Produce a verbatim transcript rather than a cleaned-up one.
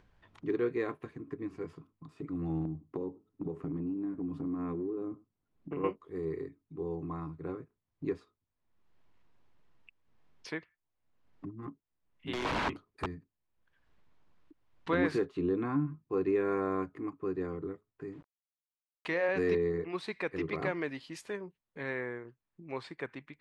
Yo creo que harta gente piensa eso, así como pop, voz femenina, como se llama, aguda, Ujú. rock, eh, voz más grave, y eso. Sí. Ajá. Y Ent- eh, de pues, música chilena, podría, ¿qué más podría hablarte? ¿qué tip- De música el típica rap. me dijiste? Eh, música típica.